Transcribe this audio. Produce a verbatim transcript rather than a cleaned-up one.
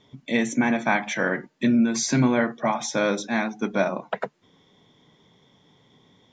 is manufactured in the similar process as the bell.